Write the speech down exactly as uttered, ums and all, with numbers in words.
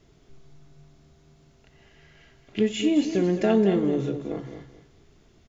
включи инструментальную музыку